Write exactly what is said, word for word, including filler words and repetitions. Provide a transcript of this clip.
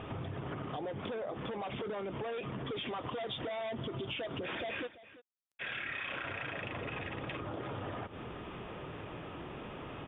I'm going to put, put my foot on the brake, push my clutch down, put the truck in second.